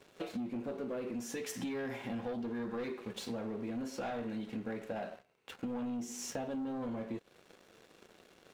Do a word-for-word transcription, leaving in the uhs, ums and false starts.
You can put the bike in sixth gear and hold the rear brake, which the lever will be on this side, and then you can brake that twenty-seven mil, or might be